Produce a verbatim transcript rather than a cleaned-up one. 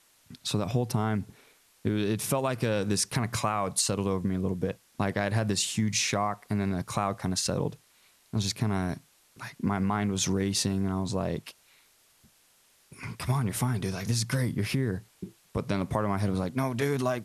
So that whole time, it, it felt like a this kind of cloud settled over me a little bit. Like I'd had this huge shock, and then the cloud kind of settled. I was just kind of like, my mind was racing, and I was like, come on, you're fine, dude. Like, this is great. You're here. But then a part of my head was like, no, dude, like,